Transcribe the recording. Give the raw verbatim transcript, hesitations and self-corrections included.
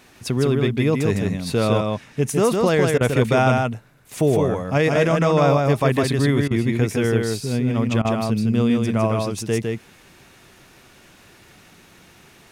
it's a really, it's a really big, big deal, deal to him. him. So, so it's, it's those, those players, players that I feel bad, bad for. I, I, I don't know, know if, if I disagree, disagree with you because, because there's uh, you know jobs and millions of dollars at stake.